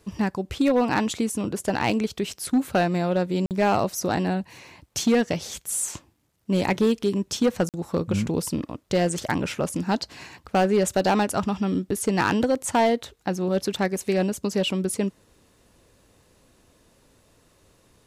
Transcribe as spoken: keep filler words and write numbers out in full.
einer Gruppierung anschließen und ist dann eigentlich durch Zufall mehr oder weniger auf so eine Tierrechts, nee, A G gegen Tierversuche gestoßen, mhm. der sich angeschlossen hat. Quasi, das war damals auch noch ein bisschen eine andere Zeit. Also heutzutage ist Veganismus ja schon ein bisschen